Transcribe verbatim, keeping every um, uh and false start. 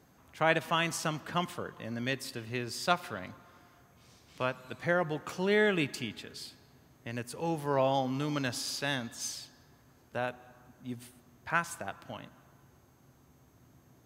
try to find some comfort in the midst of his suffering. But the parable clearly teaches, in its overall numinous sense, that you've passed that point.